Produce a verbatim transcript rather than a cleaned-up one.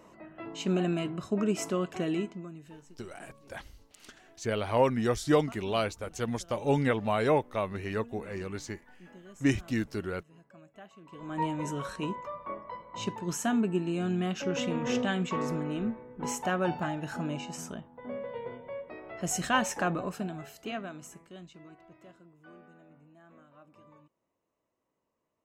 שמלמד בחוג להיסטוריה klälit באוניברסיטה. Että siellähän on jos jonkinlaista, että semmoista ongelmaa ei olekaan, mihin joku ei olisi vihkiytynyt. והקמתה של גרמניה המזרחית, שפורסם בגיליון מאה שלושים ושתיים של זמנים בסתיו אלפיים וחמש עשרה. השיחה עסקה באופן המפתיע והמסקרן שבו התפתח הגבול בין המדינה המערב גרמנית.